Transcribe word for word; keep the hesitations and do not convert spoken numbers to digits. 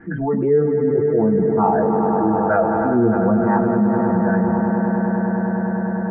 We're nearly uniform tide, about two and one half